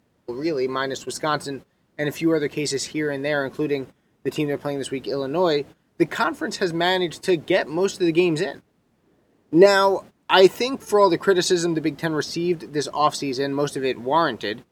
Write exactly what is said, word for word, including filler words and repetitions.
really, minus Wisconsin and a few other cases here and there, including the team they're playing this week, Illinois, the conference has managed to get most of the games in. Now, I think for all the criticism the Big Ten received this offseason, most of it warranted,